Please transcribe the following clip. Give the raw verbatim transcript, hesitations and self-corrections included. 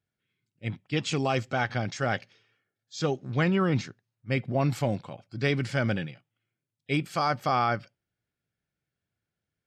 and get your life back on track. So when you're injured, make one phone call to David Feminino, eight five five